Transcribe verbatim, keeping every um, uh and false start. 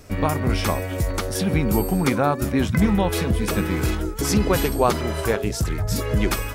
Barbershop, servindo a comunidade desde mil novecentos e setenta e oito. cinquenta e quatro Ferry Street, Newark.